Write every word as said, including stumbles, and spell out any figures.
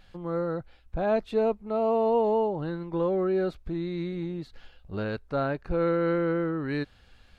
Patch up now in glorious peace. Let thy courage